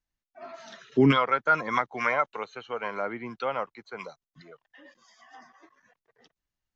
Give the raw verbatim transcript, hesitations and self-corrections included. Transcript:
Une horretan emakumea prozesuaren labirintoan aurkitzen da, dio.